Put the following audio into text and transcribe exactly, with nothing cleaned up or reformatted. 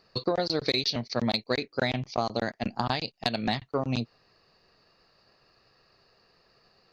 Book a reservation for my great-grandfather and I at a macaroni